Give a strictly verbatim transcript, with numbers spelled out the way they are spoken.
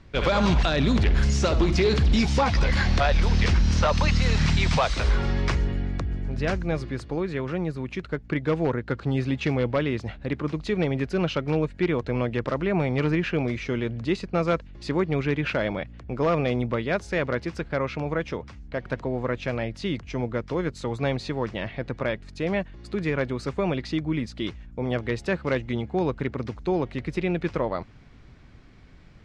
ФМ о людях, событиях и фактах. О людях, событиях и фактах. Диагноз бесплодия уже не звучит как приговор и как неизлечимая болезнь. Репродуктивная медицина шагнула вперед, и многие проблемы, неразрешимые еще лет десять назад, сегодня уже решаемы. Главное не бояться и обратиться к хорошему врачу. Как такого врача найти и к чему готовиться, узнаем сегодня. Это проект «В теме». В студии Радиус ФМ Алексей Гулицкий. У меня в гостях врач-гинеколог, репродуктолог Екатерина Петрова.